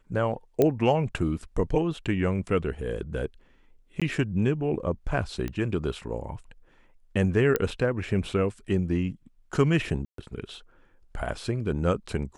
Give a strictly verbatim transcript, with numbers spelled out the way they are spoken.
Now old Longtooth proposed to young Featherhead that he should nibble a passage into this loft, and there establish himself in the commission business, passing the nuts and